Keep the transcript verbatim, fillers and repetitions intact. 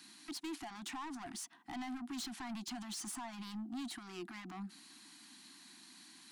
to be fellow travelers, and I hope we shall find each other's society mutually agreeable.